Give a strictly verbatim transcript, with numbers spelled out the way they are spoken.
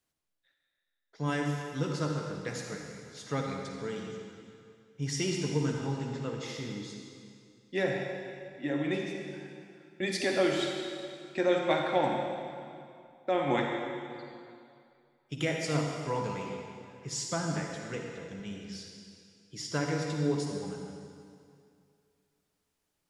Clive looks up at them desperately, struggling to breathe. He sees the woman holding Chloe's shoes. Yeah, yeah, we need we need to get those get those back on, don't we? He gets up groggily, his spandex ripped at the knees. He staggers towards the woman.